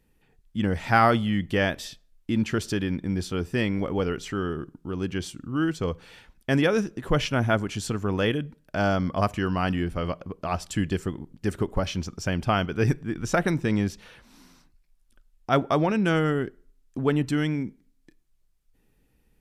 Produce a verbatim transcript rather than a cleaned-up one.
you know, how you get interested in, in this sort of thing, whether it's through a religious route or... And the other question I have, which is sort of related, um, I'll have to remind you if I've asked two difficult, difficult questions at the same time. But the, the, the second thing is, I, I want to know when you're doing